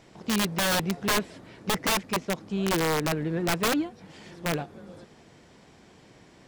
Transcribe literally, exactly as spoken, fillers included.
Du, du clef, du clef qui est sorti euh, la, la veille, voilà.